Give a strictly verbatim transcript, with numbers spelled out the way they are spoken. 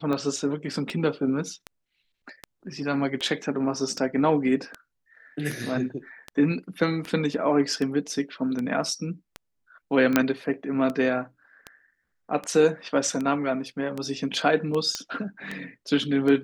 Und dass es ja wirklich so ein Kinderfilm ist, bis ich dann mal gecheckt hat, um was es da genau geht. Ich meine, den Film finde ich auch extrem witzig, vom den ersten, wo ja im Endeffekt immer der Atze, ich weiß seinen Namen gar nicht mehr, wo sich entscheiden muss zwischen den